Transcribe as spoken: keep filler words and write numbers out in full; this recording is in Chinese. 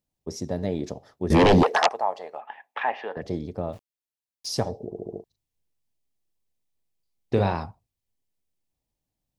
游戏的那一种，我觉得也达不到这个拍摄的这一个效果，对吧？